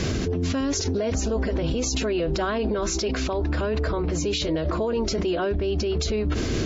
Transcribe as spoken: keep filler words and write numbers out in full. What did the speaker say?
First, let's look at the history of diagnostic fault code composition according to the O B D two